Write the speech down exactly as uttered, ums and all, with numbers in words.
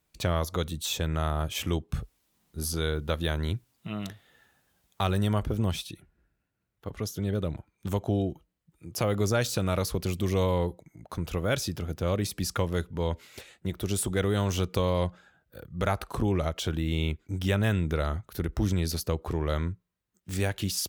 chciała zgodzić się na ślub z Dawiani, mm. ale nie ma pewności. Po prostu nie wiadomo. Wokół całego zajścia narosło też dużo kontrowersji, trochę teorii spiskowych, bo niektórzy sugerują, że to brat króla, czyli Gyanendra, który później został królem, w jakiś